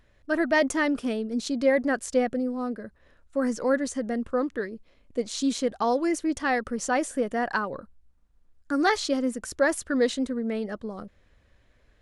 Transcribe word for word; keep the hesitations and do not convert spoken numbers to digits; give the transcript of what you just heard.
But her bedtime came, and she dared not stay up any longer, for his orders had been peremptory, that she should always retire precisely at that hour, unless she had his express permission to remain up long.